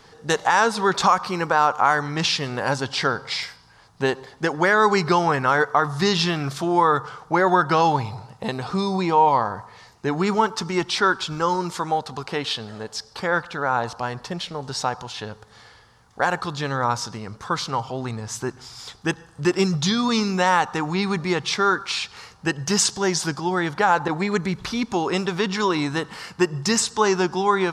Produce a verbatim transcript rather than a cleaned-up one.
that as we're talking about our mission as a church, that, that where are we going, our, our vision for where we're going and who we are, that we want to be a church known for multiplication that's characterized by intentional discipleship, radical generosity, and personal holiness, that, that, that in doing that, that we would be a church that displays the glory of God, that we would be people individually that, that display the glory of